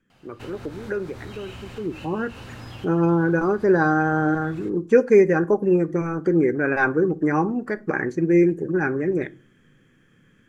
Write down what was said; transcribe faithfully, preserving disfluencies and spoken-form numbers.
mà nó cũng đơn giản thôi, không có gì khó hết. À, đó thế là trước khi thì anh có kinh, kinh nghiệm là làm với một nhóm các bạn sinh viên cũng làm dán nhạc.